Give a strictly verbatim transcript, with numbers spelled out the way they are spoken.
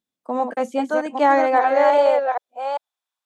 Como que siento de que agregarle a él